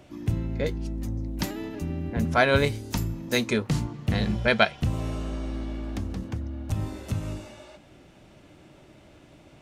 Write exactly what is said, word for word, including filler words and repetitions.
Okay. And finally, thank you and bye bye.